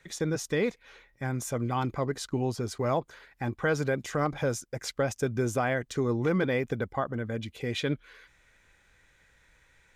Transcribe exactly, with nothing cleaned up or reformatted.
in the state and some non-public schools as well. And President Trump has expressed a desire to eliminate the Department of Education.